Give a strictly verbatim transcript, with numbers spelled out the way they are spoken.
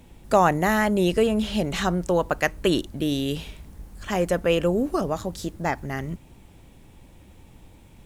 ก่อนหน้านี้ก็ยังเห็นทำตัวปกติดีใครจะไปรู้ว่าเขาคิดแบบนั้น